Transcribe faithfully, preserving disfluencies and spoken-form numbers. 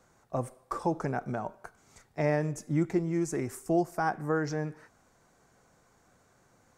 of coconut milk. And you can use a full fat version.